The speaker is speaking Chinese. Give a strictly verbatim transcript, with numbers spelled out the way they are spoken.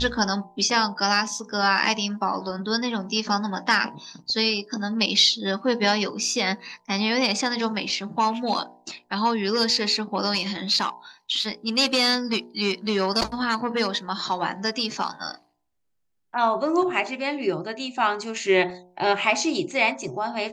是可能不像格拉斯哥啊、爱丁堡、伦敦那种地方那么大，所以可能美食会比较有限，感觉有点像那种美食荒漠，然后娱乐设施活动也很少。就是你那边旅旅旅游的话，会不会有什么好玩的地方呢？呃，温哥华这边旅游的地方就是，呃，还是以自然景观为